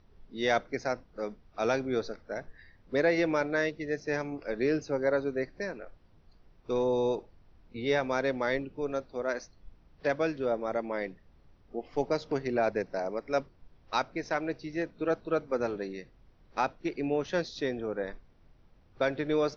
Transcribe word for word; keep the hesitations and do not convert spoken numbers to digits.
ये आपके साथ अ, अलग भी हो सकता है। मेरा ये मानना है कि जैसे हम रील्स वगैरह जो देखते हैं ना, तो ये हमारे माइंड को ना थोड़ा स्टेबल, जो है हमारा माइंड, वो फोकस को हिला देता है। मतलब आपके सामने चीजें तुरंत तुरंत बदल रही है, आपके इमोशंस चेंज हो रहे हैं कंटिन्यूअस